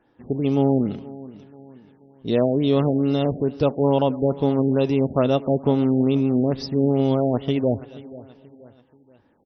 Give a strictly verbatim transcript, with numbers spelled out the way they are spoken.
مسلمون. يا أيها الناس اتقوا ربكم الذي خلقكم من نفس واحدة